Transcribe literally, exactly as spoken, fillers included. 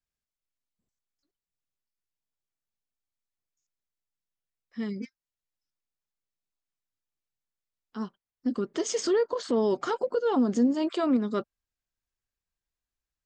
はい。あ、なんか私、それこそ、韓国ドラマ全然興味なかっ